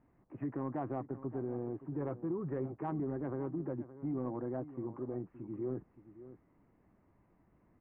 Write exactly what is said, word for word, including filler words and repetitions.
che cercano casa per poter studiare a Perugia e in cambio di una casa gratuita li scrivono con ragazzi con problemi psichici.